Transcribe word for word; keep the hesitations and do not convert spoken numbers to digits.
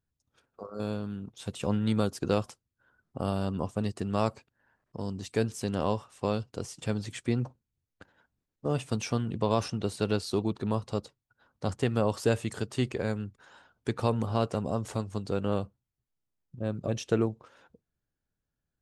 Ähm, das hätte ich auch niemals gedacht. Ähm, auch wenn ich den mag. Und ich gönn's denen auch voll, dass sie Champions League spielen. Ja, ich fand schon überraschend, dass er das so gut gemacht hat. Nachdem er auch sehr viel Kritik ähm, bekommen hat am Anfang von seiner ähm, Einstellung.